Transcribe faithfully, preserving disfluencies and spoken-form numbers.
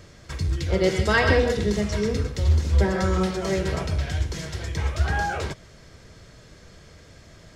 And it's my pleasure to present to you Brown Rainbow.